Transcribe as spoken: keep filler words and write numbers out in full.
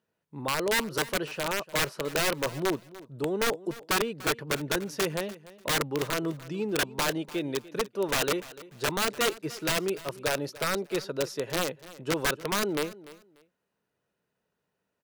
मालोम जफर शाह और सरदार महमूद दोनों उत्तरी गठबंधन से हैं और बुरहानुद्दीन रब्बानी के नेतृत्व वाले जमात-ए-इस्लामी अफगानिस्तान के सदस्य हैं, जो वर्तमान में